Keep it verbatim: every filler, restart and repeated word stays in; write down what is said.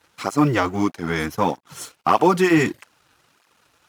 가선 야구 대회에서 아버지